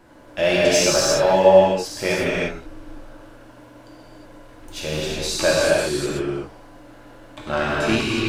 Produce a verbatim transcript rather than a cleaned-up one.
eight, select all, spin, change the step to ninety.